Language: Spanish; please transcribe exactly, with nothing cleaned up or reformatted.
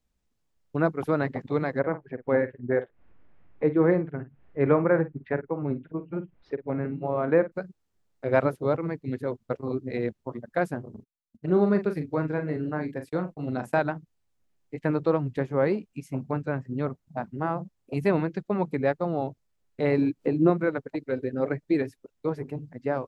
Una persona que estuvo en la guerra pues, se puede defender. Ellos entran. El hombre al escuchar como intrusos se pone en modo alerta, agarra su arma y comienza a buscarlo eh, por la casa. En un momento se encuentran en una habitación, como una sala, estando todos los muchachos ahí y se encuentran al señor armado. En ese momento es como que le da como el, el nombre de la película, el de no respires, porque todos se quedan callados.